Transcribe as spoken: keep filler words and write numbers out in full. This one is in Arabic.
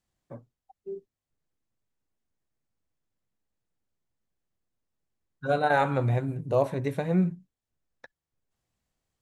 لا لا يا عم، بحب الضوافر دي، فاهم.